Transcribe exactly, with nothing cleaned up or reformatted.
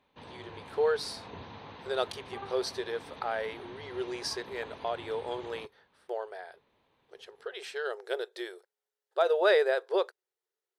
Udemy course, and then I'll keep you posted if I re-release it in audio-only format, which I'm pretty sure I'm gonna do. By the way, that book,